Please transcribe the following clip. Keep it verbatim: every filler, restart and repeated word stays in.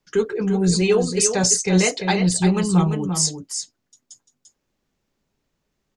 Stück im Museum ist das Skelett eines jungen Mammuts.